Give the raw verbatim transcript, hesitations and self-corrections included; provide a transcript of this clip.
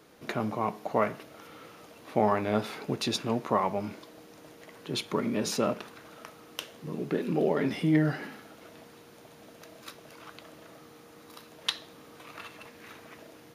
come up quite far enough, which is no problem. Just bring this up a little bit more in here.